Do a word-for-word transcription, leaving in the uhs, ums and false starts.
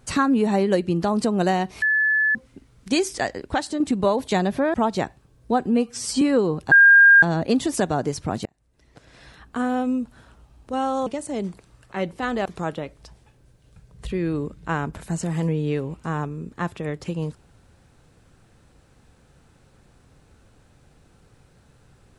參與喺裏邊當中嘅咧。This question to both Jennifer project. What makes you uh, interested about this project? Um, well, I guess I'd I'd found out the project through um, Professor Henry Yu um, after taking.